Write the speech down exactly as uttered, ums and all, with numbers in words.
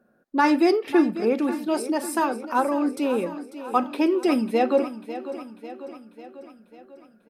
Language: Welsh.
Na i fynd rhywbryd wythnos nesaf ar ôl Dave, ond cyn deuddeg o'r...